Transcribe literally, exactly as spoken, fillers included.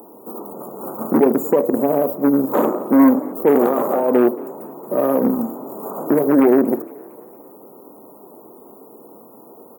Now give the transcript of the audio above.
You know, the second half, we we played a lot harder. Um, you know, we were able to